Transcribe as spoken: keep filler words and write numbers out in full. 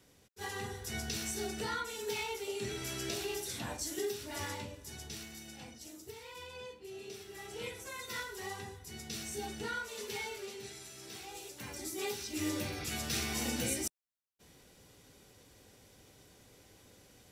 So call me maybe, it's hard to look right at you, baby. Like it's my number. So call me maybe, hey, I just met you. And this is